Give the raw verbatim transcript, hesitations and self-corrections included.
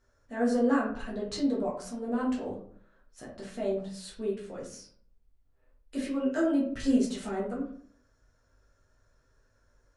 "There is a lamp and a tinder-box on the mantel," said the faint, sweet voice. "If you will only please to find them."